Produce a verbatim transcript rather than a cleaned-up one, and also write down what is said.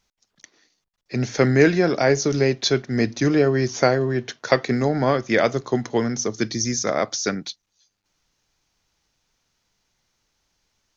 In familial isolated medullary thyroid carcinoma, the other components of the disease are absent.